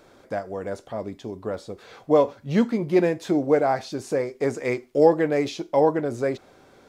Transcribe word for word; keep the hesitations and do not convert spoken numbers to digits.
that word, that's probably too aggressive. Well, you can get into what I should say is a organization, organization